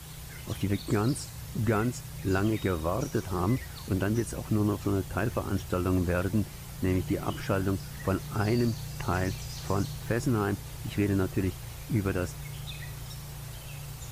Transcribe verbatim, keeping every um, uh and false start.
auf die wir ganz, ganz lange gewartet haben. Und dann wird es auch nur noch so eine Teilveranstaltung werden, nämlich die Abschaltung von einem Teil von Fessenheim. Ich rede natürlich über das